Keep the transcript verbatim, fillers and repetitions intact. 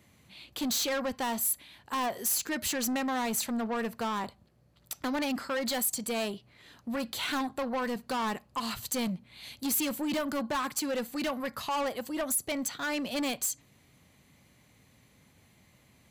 can share with us uh, scriptures memorized from the Word of God. I want to encourage us today, recount the Word of God often. You see, if we don't go back to it, if we don't recall it, if we don't spend time in it,